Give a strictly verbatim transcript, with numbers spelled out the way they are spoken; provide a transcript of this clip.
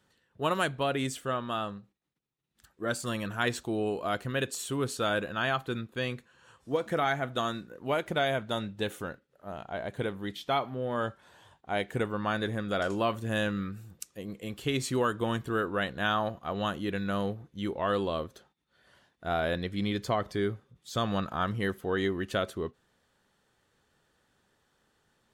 One of my buddies from um, wrestling in high school uh, committed suicide, and I often think, what could I have done? What could I have done different? Uh, I, I could have reached out more. I could have reminded him that I loved him. In, in case you are going through it right now, I want you to know you are loved. Uh, and if you need to talk to someone, I'm here for you. Reach out to a